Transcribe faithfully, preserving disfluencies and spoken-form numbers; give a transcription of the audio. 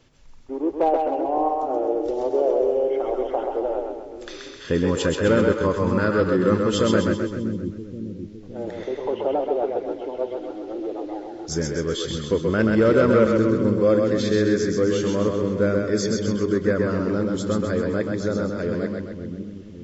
درود بر شما جناب آقای شهاب شهردار. خیلی متشکرم. به کافه هنر رادیو ایران خوش آمدید. خیلی خوشحالم که در خدمت شما هستم. زنده باشید. خب من یادم رفته بود اون بار که شعر زیبای شما رو خوندم اسمتون رو بگم. معمولا دوستان پیامک میزنن پیامک